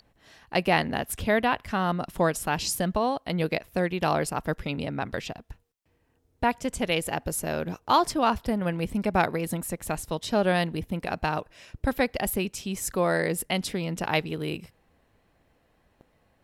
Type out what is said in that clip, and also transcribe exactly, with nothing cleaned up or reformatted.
Again, that's care.com forward slash simple, and you'll get thirty dollars off a premium membership. Back to today's episode. All too often when we think about raising successful children, we think about perfect S A T scores, entry into Ivy League